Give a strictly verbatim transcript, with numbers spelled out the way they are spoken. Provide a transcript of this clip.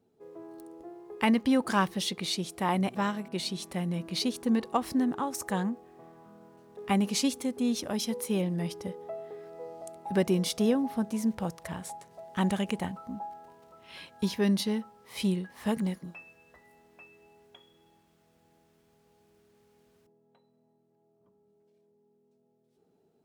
Eine biografische Geschichte, eine wahre Geschichte, eine Geschichte mit offenem Ausgang, eine Geschichte, die ich euch erzählen möchte, über die Entstehung von diesem Podcast, andere Gedanken. Ich wünsche viel Vergnügen.